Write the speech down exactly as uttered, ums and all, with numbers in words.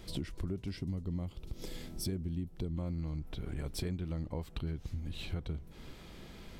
politisch immer gemacht. Sehr beliebter Mann und äh, jahrzehntelang auftreten. Ich hatte